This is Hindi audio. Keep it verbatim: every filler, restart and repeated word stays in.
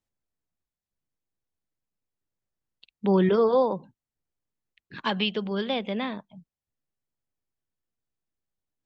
बोलो। अभी तो बोल रहे थे ना।